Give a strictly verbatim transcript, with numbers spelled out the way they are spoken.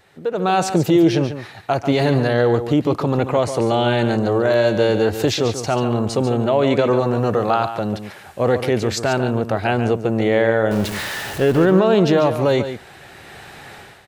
A bit of mass confusion at the end there with people coming across the line and the, uh, the, the officials telling them, some of them, oh, you got to run another lap, and other kids were standing with their hands up in the air, and it reminds you of like